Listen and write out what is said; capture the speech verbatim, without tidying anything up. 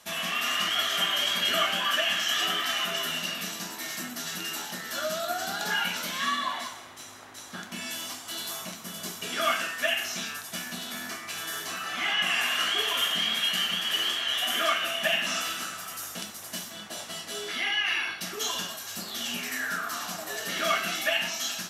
You're the best!